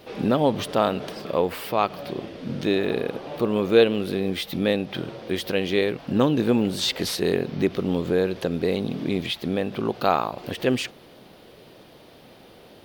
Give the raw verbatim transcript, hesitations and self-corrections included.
Não obstante ao facto de promovermos o investimento estrangeiro, não devemos esquecer de promover também o investimento local. Nós temos